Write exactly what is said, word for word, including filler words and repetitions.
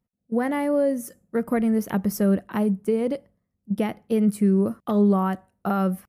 When I was recording this episode, I did get into a lot of